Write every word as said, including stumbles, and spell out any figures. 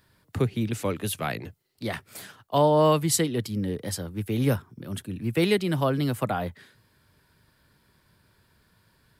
på hele folkets vegne. Ja, og vi sælger dine, altså vi vælger, undskyld, vi vælger dine holdninger for dig.